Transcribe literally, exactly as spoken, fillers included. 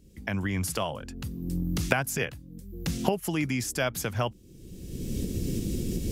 and reinstall it. That's it. Hopefully these steps have helped